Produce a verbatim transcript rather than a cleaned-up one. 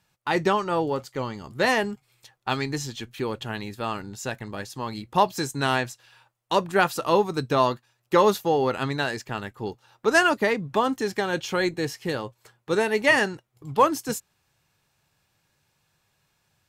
I don't know what's going on. Then, I mean, this is just pure Chinese valor in a second by Smoggy. Pops his knives, updrafts over the dog, goes forward. I mean, that is kind of cool. But then, okay, Bunt is going to trade this kill. But then again, Bunt's just...